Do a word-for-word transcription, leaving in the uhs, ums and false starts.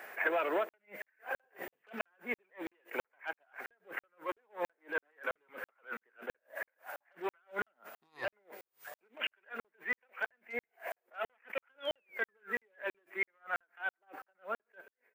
الحوار الوطني ثم هذه الآليات حتى أحزاب سنضيفها إلى الهيئة العليا للمسرح الانتخابات حزب معاونها، لأنه المشكلة أنه تزيد تبقى أنت حتى القنوات التلفزيونية التي معناها ساعات بعض القنوات